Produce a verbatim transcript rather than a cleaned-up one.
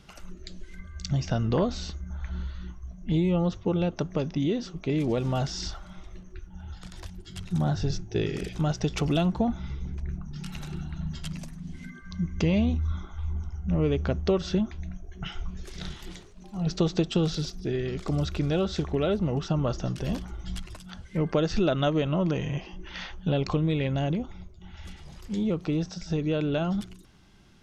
Ahí están dos. Y vamos por la etapa diez. Ok, igual más. Más este. Más techo blanco. Ok. nueve de catorce. Estos techos este, como esquineros circulares me gustan bastante, ¿eh? Me parece la nave, ¿no? De el halcón milenario. Y ok, esta sería la